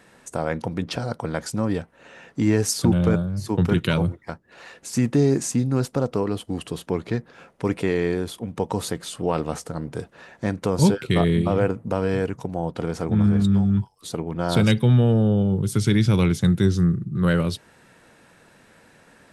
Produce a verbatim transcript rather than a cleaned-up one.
Estaba encompinchada con la exnovia. Y es súper, Suena súper complicado. cómica. Sí, te, sí no es para todos los gustos. ¿Por qué? Porque es un poco sexual bastante. Entonces Ok. va, va a haber, va a haber como tal vez algunos desnudos, Mm, algunas. suena como estas series adolescentes nuevas.